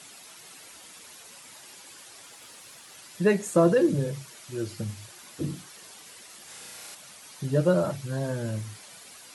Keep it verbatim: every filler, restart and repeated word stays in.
Direkt sade mi diyorsun? Ya da he.